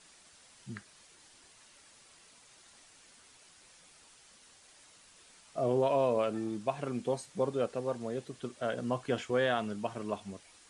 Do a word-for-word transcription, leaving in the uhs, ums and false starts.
هو اه البحر المتوسط برضو يعتبر ميته بتبقى نقية شوية عن البحر الأحمر.